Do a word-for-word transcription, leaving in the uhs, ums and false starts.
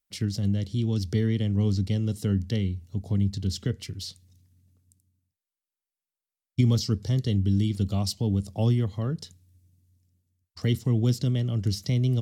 and that he was buried and rose again the third day, according to the Scriptures. You must repent and believe the gospel with all your heart. Pray for wisdom and understanding